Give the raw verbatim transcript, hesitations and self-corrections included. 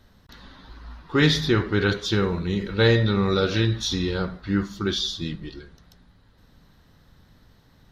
Queste operazioni rendono l'Agenzia più flessibile.